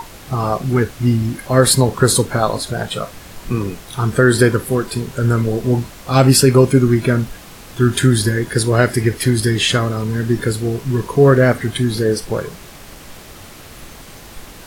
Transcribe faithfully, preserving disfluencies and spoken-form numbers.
uh, with the Arsenal Crystal Palace matchup mm. on Thursday the fourteenth. And then we'll, we'll obviously go through the weekend through Tuesday, because we'll have to give Tuesday's shout on there because we'll record after Tuesday is played.